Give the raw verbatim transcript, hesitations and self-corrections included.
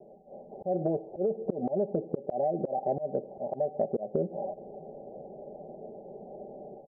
সর্বশ্রেষ্ঠ মানুষ হচ্ছে তারাই যারা আমাদের আমার সাথে আছেন